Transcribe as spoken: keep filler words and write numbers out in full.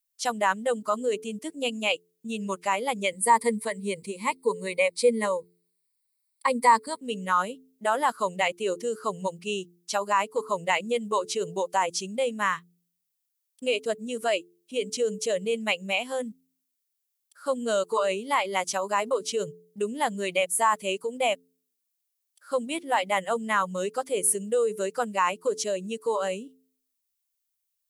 trong đám đông có người tin tức nhanh nhạy, nhìn một cái là nhận ra thân phận hiển thị hách của người đẹp trên lầu. Anh ta cướp mình nói, đó là Khổng đại tiểu thư Khổng Mộng Kỳ, cháu gái của Khổng đại nhân bộ trưởng Bộ Tài chính đây mà. Nghệ thuật như vậy, hiện trường trở nên mạnh mẽ hơn. Không ngờ cô ấy lại là cháu gái bộ trưởng, đúng là người đẹp ra thế cũng đẹp. Không biết loại đàn ông nào mới có thể xứng đôi với con gái của trời như cô ấy.